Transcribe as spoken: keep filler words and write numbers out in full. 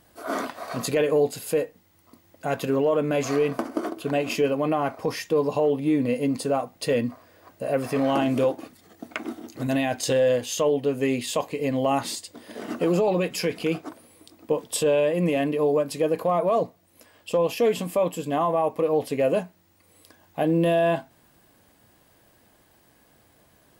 And to get it all to fit, I had to do a lot of measuring to make sure that when I pushed the whole unit into that tin, that everything lined up. And then I had to solder the socket in last. It was all a bit tricky, but uh, in the end it all went together quite well. So I'll show you some photos now of how I'll put it all together. And uh,